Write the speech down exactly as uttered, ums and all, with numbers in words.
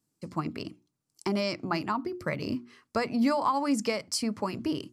to point B. And it might not be pretty, but you'll always get to point B.